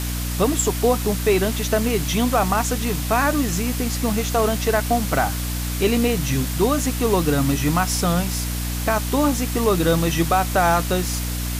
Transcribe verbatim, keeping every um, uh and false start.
Vamos supor que um feirante está medindo a massa de vários itens que um restaurante irá comprar. Ele mediu doze quilogramas de maçãs, quatorze quilogramas de batatas,